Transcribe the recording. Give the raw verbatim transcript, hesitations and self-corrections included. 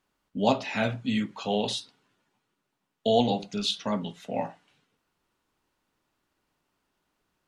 What have you caused all of this trouble for?